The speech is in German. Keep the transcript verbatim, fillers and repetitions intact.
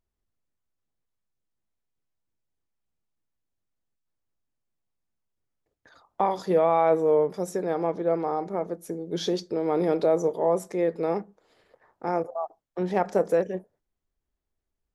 Ach ja, also passieren ja immer wieder mal ein paar witzige Geschichten, wenn man hier und da so rausgeht, ne? Also, und ich habe tatsächlich